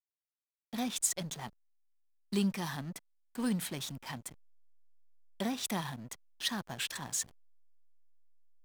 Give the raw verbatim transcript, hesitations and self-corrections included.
Rechts entlang. Linker Hand, Grünflächenkante. Rechter Hand, Schaperstraße.